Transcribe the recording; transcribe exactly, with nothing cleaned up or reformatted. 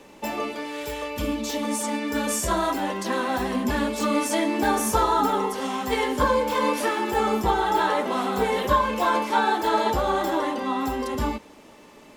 Peaches in the summertime, apples in the summer. If I can't have the one I want, if I can't have